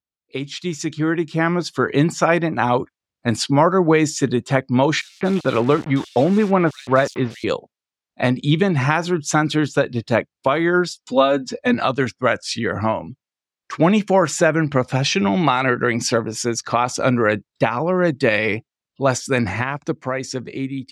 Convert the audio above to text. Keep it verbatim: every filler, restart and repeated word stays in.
H D security cameras for inside and out, and smarter ways to detect motion that alert you only when a threat is real, and even hazard sensors that detect fires, floods, and other threats to your home. twenty-four seven professional monitoring services cost under a dollar a day, less than half the price of A D